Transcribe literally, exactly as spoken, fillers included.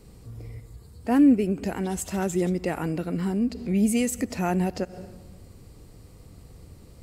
Dann winkte Anastasia mit der anderen Hand, wie sie es getan hatte,